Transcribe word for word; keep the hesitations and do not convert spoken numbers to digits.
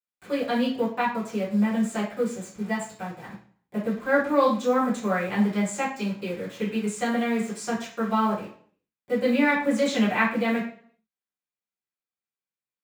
unequal faculty of metempsychosis possessed by them, that the puerperal dormitory and the dissecting theater should be the seminaries of such frivolity, that the mere acquisition of academic